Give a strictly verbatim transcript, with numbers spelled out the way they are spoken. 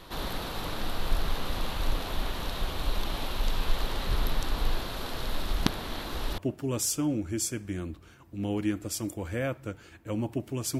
A população recebendo uma orientação correta é uma população